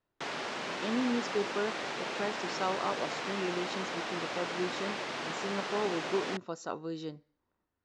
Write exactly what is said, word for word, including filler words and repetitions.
Any newspaper that tries to sow out or strain relations between the Federation and Singapore will go in for subversion.